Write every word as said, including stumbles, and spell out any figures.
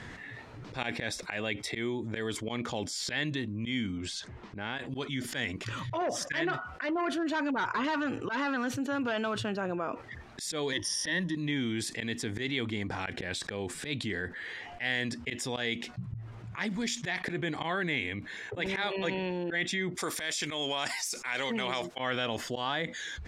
podcast I like too. There was one called Send News, not What You Think. Oh, Send... I know, I know what you're talking about. I haven't, I haven't listened to them, but I know what you're talking about. So it's Send News, and it's a video game podcast. Go figure. And it's like, I wish that could have been our name. Like how, like, grant you professional wise, I don't know how far that'll fly,